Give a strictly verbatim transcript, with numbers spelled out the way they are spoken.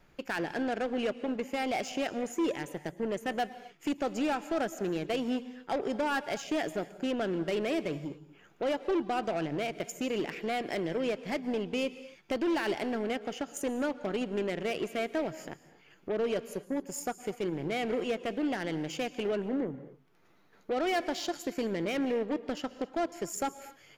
على أن الرجل يقوم بفعل أشياء مسيئة ستكون سبب في تضييع فرص من يديه أو إضاعة أشياء ذات قيمة من بين يديه. ويقول بعض علماء تفسير الأحلام أن رؤية هدم البيت تدل على أن هناك شخص ما قريب من الرائي سيتوفى، ورؤية سقوط السقف في المنام رؤية تدل على المشاكل والهموم، ورؤية الشخص في المنام لوجود تشققات في السقف